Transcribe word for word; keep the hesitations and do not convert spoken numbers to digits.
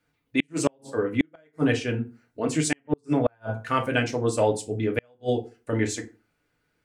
These results are reviewed by a clinician. Once your sample is in the lab, confidential results will be available from your